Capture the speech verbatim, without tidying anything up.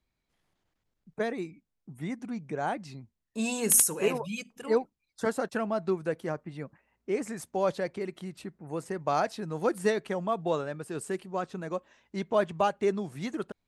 Peraí, vidro e grade? Isso, é Eu, vidro. eu, deixa eu só tirar uma dúvida aqui rapidinho. Esse esporte é aquele que, tipo, você bate, não vou dizer que é uma bola, né? Mas eu sei que bate o negócio e pode bater no vidro